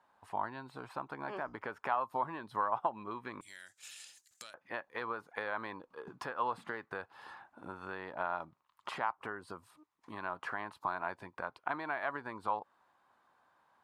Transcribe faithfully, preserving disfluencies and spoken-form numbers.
Californians or something like mm. that, because Californians were all moving here. But it, it was, I mean, to illustrate the the uh, chapters of, you know, transplant, I think that, I mean, I, everything's all